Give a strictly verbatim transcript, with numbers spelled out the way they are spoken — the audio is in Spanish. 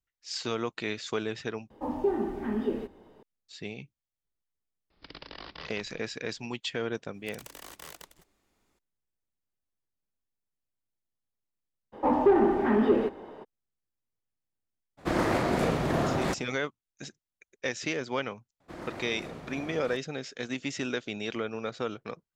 solo que suele ser un, sí, es, es, es muy chévere también. Sí, sino que es- eh, sí es bueno, porque Bring Me Horizon es, es difícil definirlo en una sola, ¿no?